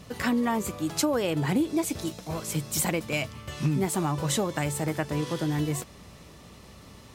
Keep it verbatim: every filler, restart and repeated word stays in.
観覧席、長栄マリーナ席を設置されて、うん、皆様をご招待されたということなんです。